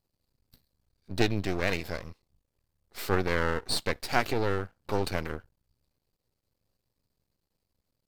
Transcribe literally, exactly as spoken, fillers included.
didn't do anything for their spectacular goaltender